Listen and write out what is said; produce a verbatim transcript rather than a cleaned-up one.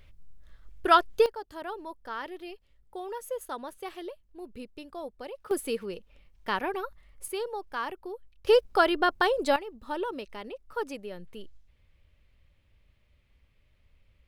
ପ୍ରତ୍ୟେକ ଥର ମୋ କାର୍‌ରେ କୌଣସି ସମସ୍ୟା ହେଲେ ମୁଁ ଭି.ପି.ଙ୍କ ଉପରେ ଖୁସି ହୁଏ, କାରଣ ସେ ମୋ କାର୍‌କୁ ଠିକ୍ କରିବା ପାଇଁ ଜଣେ ଭଲ ମେକାନିକ୍ ଖୋଜିଦିଅନ୍ତି।